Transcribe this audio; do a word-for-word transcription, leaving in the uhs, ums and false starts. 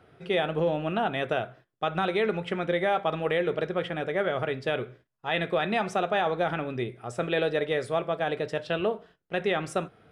అనుభవం ఉన్న నేత. పద్నాలుగేళ్లు ముఖ్యమంత్రిగా, పదమూడేళ్లు ప్రతిపక్ష నేతగా వ్యవహరించారు. ఆయనకు అన్ని అంశాలపై అవగాహన ఉంది. అసెంబ్లీలో జరిగే స్వల్పకాలిక చర్చల్లో ప్రతి అంశం